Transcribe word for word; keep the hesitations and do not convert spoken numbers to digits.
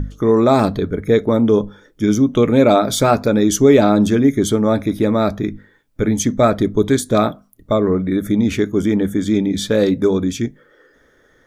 scrollate, perché quando Gesù tornerà, Satana e i suoi angeli, che sono anche chiamati principati e potestà, Paolo li definisce così in Efesini sei dodici,